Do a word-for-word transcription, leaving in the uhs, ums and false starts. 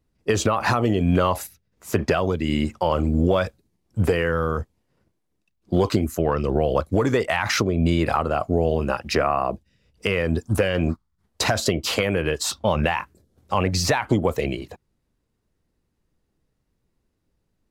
is not having enough fidelity on what they're looking for in the role. Like, what do they actually need out of that role and that job? And then testing candidates on that, on exactly what they need.